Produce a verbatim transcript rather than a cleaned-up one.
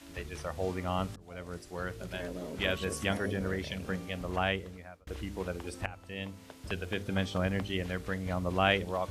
They just are holding on for whatever it's worth. And then you have this younger generation bringing in the light, and you have the people that are just tapped in to the fifth dimensional energy, and they're bringing on the light. And we're all